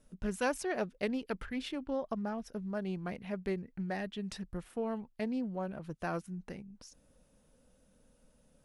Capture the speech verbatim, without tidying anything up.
The possessor of any appreciable amount of money might have been imagined to perform any one of a thousand things.